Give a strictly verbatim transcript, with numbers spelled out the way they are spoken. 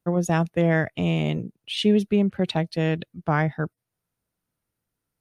was out there and she was being protected by her